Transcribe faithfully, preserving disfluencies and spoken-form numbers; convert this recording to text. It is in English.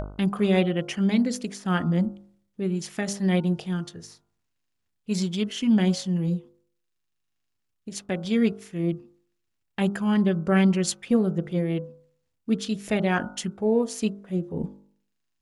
and created a tremendous excitement with his fascinating counters, his Egyptian masonry, his spagyric food, a kind of branderous pill of the period, which he fed out to poor sick people,